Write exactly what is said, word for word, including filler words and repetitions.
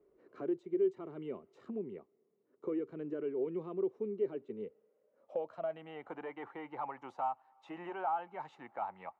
가르치기를 잘하며 참으며 거역하는 자를 온유함으로 훈계할지니 혹 하나님이 그들에게 회개함을 주사 진리를 알게 하실까 하며